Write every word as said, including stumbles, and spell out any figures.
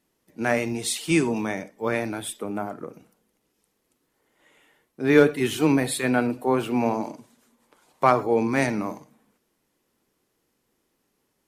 να ενισχύουμε ο ένας τον άλλον. Διότι ζούμε σε έναν κόσμο παγωμένο,